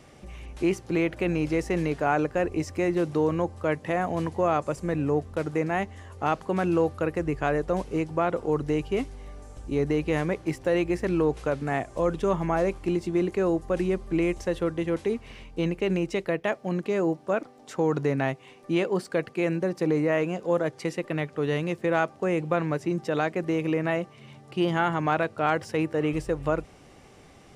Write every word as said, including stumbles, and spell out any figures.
इस प्लेट के नीचे से निकाल कर इसके जो दोनों कट हैं उनको आपस में लॉक कर देना है। आपको मैं लॉक करके दिखा देता हूँ एक बार और देखिए। ये देखिए हमें इस तरीके से लॉक करना है। और जो हमारे क्लिच व्हील के ऊपर ये प्लेट्स है छोटी छोटी, इनके नीचे कट है उनके ऊपर छोड़ देना है। ये उस कट के अंदर चले जाएंगे और अच्छे से कनेक्ट हो जाएंगे। फिर आपको एक बार मशीन चला के देख लेना है कि हाँ हमारा कार्ड सही तरीके से वर्क